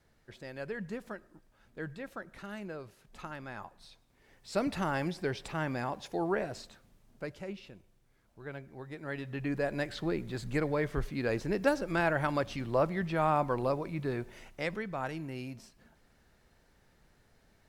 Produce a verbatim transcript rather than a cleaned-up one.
Understand? Now, there are different, there are different kind of timeouts. Sometimes there's timeouts for rest, vacation. We're gonna, we're getting ready to do that next week. Just get away for a few days. And it doesn't matter how much you love your job or love what you do. Everybody needs